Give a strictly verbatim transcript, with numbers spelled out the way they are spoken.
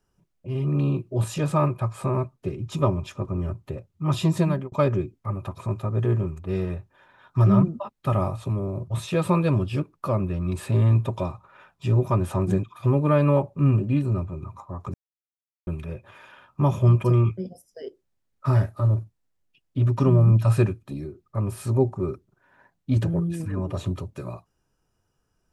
永遠にお寿司屋さんたくさんあって、市場も近くにあって、まあ、新鮮な魚介類、あの、たくさん食べれるんで、まあ、なんうん。だったら、その、お寿司屋さんでもじゅっ貫でにせんえんとか、じゅうご貫で3000うん。円とか、そのぐらいの、うん、リーズナブルな価格で、まあ、本当に、めちゃくちゃ安い。はい、あの、胃袋も満たせるっていう、あの、すごくいいところですね、うん。私にとっては。